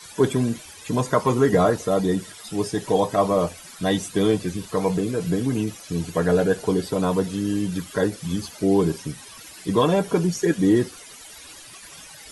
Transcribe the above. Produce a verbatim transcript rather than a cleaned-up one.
Pô, tinha, um, tinha umas capas legais, sabe? Aí se você colocava na estante, assim, ficava bem, bem bonito, assim. Tipo, a galera colecionava de, de ficar de expor, assim. Igual na época do C D.